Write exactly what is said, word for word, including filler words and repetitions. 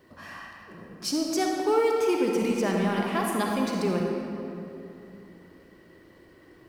진짜 꿀팁을 드리자면 it has nothing to do with